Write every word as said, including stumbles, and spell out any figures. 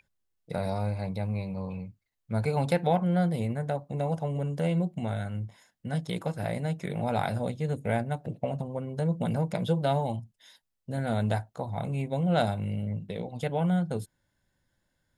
Trời ơi, hàng trăm ngàn người. Mà cái con chatbot nó thì nó đâu cũng đâu có thông minh tới mức mà nó chỉ có thể nói chuyện qua lại thôi, chứ thực ra nó cũng không có thông minh tới mức mình nó có cảm xúc đâu. Nên là đặt câu hỏi nghi vấn là ừm, liệu con chatbot nó thực